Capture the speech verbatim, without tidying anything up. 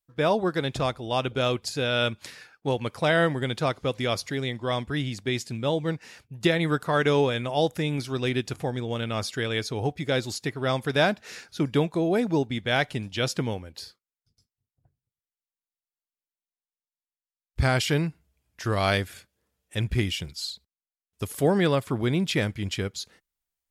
Bell. We're going to talk a lot about, uh, well, McLaren. We're going to talk about the Australian Grand Prix. He's based in Melbourne. Danny Ricciardo and all things related to Formula One in Australia. So I hope you guys will stick around for that. So don't go away. We'll be back in just a moment. Passion, drive, and patience. The formula for winning championships